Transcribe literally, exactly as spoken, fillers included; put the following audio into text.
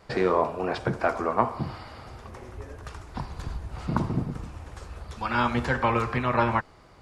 Ha sido un espectáculo, ¿no? Buenas, mister Pablo del Pino, Radio Mar